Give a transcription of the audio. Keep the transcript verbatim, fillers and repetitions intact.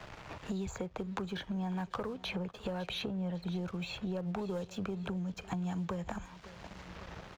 Если ты будешь меня накручивать, я вообще не разберусь. Я буду о тебе думать, а не об этом.